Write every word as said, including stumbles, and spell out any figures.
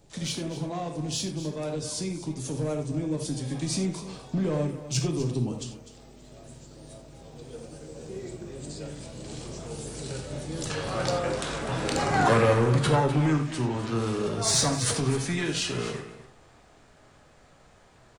Cristiano Ronaldo, nascido na Madeira, cinco de fevereiro de mil novecentos e oitenta e cinco, melhor jogador do mundo. Agora, o habitual momento de sessão de fotografias.